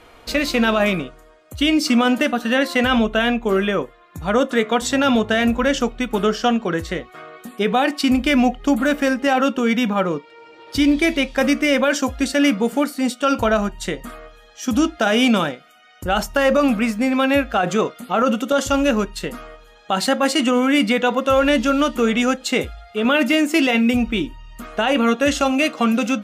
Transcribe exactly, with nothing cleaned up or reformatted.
দেশের সেনাবাহিনী চীন সীমান্তে পাঁচ হাজার সেনা মোতায়েন করলেও ভারত রেকর্ড সেনা মোতায়েন করে শক্তি প্রদর্শন করেছে। এবার চীনকে মুখ থুবড়ে ফেলতে আরও তৈরি ভারত। চীনকে টেক্কা দিতে এবার শক্তিশালী বোফোর্স ইনস্টল করা হচ্ছে। শুধু তাই নয়, রাস্তা এবং ব্রিজ নির্মাণের কাজও আরও দ্রুততার সঙ্গে হচ্ছে। পাশাপাশি জরুরি জেট অবতরণের জন্য তৈরি হচ্ছে এমার্জেন্সি ল্যান্ডিং পি। তাই ভারতের সঙ্গে খণ্ডযুদ্ধ